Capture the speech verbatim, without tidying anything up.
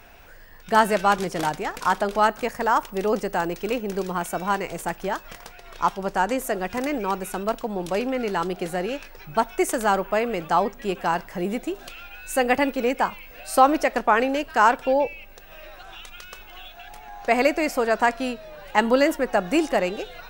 गाजियाबाद में जला दिया। आतंकवाद के खिलाफ विरोध जताने के लिए हिंदू महासभा ने ऐसा किया। आपको बता दें, इस संगठन ने नौ दिसंबर को मुंबई में नीलामी के जरिए बत्तीस हजार रुपये में दाऊद की एक कार खरीदी थी। संगठन के नेता स्वामी चक्रपाणी ने कार को पहले तो ये सोचा था कि एम्बुलेंस में तब्दील करेंगे,